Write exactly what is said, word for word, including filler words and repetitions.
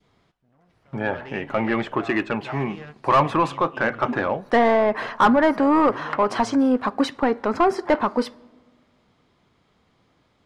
네, 강기영 씨 고치기 좀 참 보람스러웠을 것 같아, 같아요. 네, 아무래도 어, 자신이 받고 싶어 했던 선수 때 받고 싶